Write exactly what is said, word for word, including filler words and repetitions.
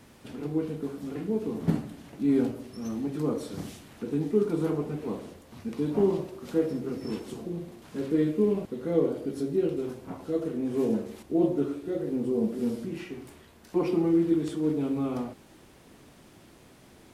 Работников на работу и э, мотивация – это не только заработная плата, это и то, какая температура в цеху, это и то, какая спецодежда, как организован отдых, как организован прием пищи. То, что мы видели сегодня на